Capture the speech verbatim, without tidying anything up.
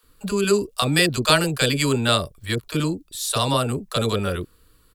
వస్తువులు అమ్మే దుకాణం కలిగి ఉన్న వ్యక్తులు, సామాను కనుగొన్నారు.